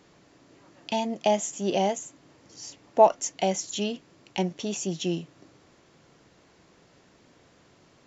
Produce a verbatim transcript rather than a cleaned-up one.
N S C S Sport S G and P C G